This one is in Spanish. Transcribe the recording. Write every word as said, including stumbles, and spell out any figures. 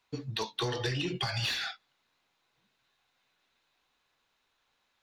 doctor Delio Panizza.